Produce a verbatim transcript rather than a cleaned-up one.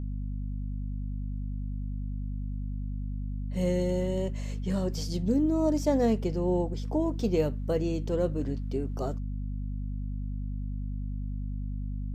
へえ、いや、私自分のあれじゃないけど、飛行機でやっぱりトラブルっていうか、